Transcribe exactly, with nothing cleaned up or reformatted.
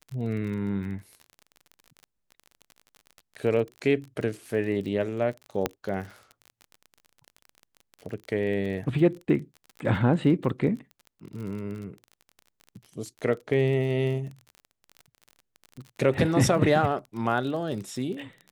Mm, creo que preferiría la coca, porque Fíjate, ajá, sí, ¿por qué? mm, pues creo que creo que no sabría malo en sí,